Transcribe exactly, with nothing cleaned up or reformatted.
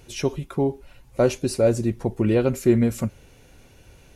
Shōchiku beispielsweise die populären Filme von